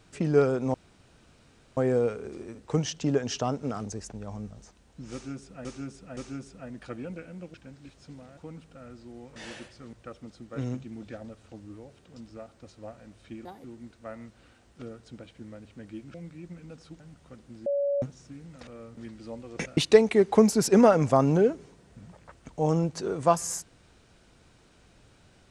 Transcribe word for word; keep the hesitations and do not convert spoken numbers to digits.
viele neue Kunststile entstanden am sechsten Jahrhundert. Wird es, ein, wird, es, ein, wird es eine gravierende Änderung ständig zur Kunst? Also, also dass man zum Beispiel mhm. die Moderne verwirft und sagt, das war ein Fehler. Nein. Irgendwann äh, zum Beispiel mal nicht mehr Gegenstände geben in der Zukunft. Konnten Sie das sehen? Äh, wie ein besonderes ich denke, Kunst ist immer im Wandel. Und äh, was